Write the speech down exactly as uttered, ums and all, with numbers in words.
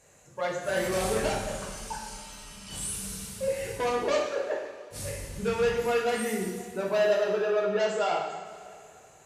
Price tag gua. Sudah mulai kembali lagi. Sudah bayar dengan luar biasa.